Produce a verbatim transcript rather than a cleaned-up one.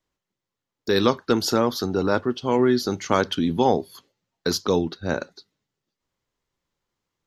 They locked themselves in their laboratories and tried to evolve, as Gold had.